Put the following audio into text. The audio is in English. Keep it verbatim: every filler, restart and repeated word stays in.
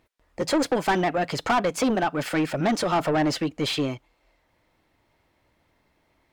The TalkSport Fan Network is proudly teaming up with Free for Mental Health Awareness Week this year.